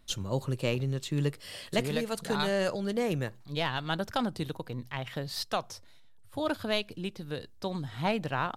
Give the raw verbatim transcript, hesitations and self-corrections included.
mogelijkheden natuurlijk. Lekker Tuurlijk, weer wat kunnen ja. ondernemen. Ja, maar dat kan natuurlijk ook in eigen stad. Vorige week lieten we Ton Heidra